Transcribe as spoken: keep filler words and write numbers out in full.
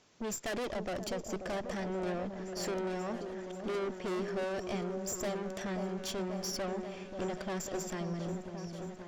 We studied about Jessica Tan Neo Soon-Nyo, Liu Pei He, and Sam Tan Chin So in a class assignment.